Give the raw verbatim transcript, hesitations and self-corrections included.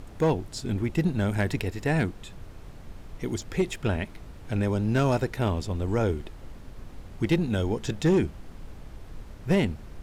bolts and we didn't know how to get it out. It was pitch black and there were no other cars on the road. We didn't know what to do. Then